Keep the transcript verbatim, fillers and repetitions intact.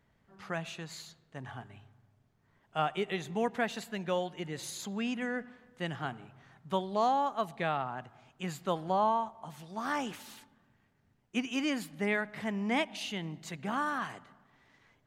precious than honey. Uh, it is more precious than gold. It is sweeter than honey. The law of God is the law of life. It, it is their connection to God.